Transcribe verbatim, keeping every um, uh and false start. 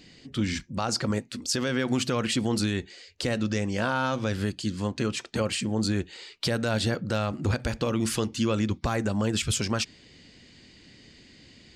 Basicamente, você vai ver alguns teóricos que vão dizer que é do D N A, vai ver que vão ter outros teóricos que vão dizer que é da, da, do repertório infantil ali, do pai, da mãe, das pessoas mais...